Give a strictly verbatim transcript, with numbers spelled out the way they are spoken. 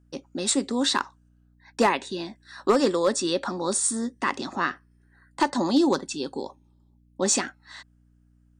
也没睡多少。第二天，我给罗杰·彭罗斯打电话，他同意我的结果。我想，